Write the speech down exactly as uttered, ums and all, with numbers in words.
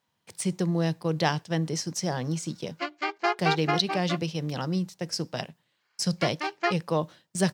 chci tomu jako dát ven ty sociální sítě. Každý mi říká, že bych je měla mít, tak super. Co teď? Jako za